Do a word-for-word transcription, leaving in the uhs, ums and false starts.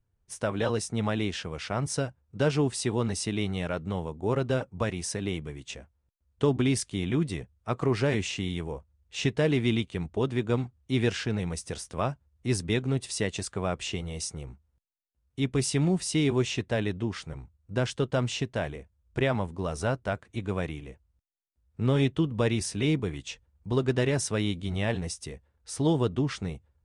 вставлялось ни малейшего шанса даже у всего населения родного города Бориса Лейбовича, то близкие люди, окружающие его, считали великим подвигом и вершиной мастерства избегнуть всяческого общения с ним. И посему все его считали душным, да что там считали, прямо в глаза так и говорили. Но и тут Борис Лейбович, благодаря своей гениальности, слово «душный»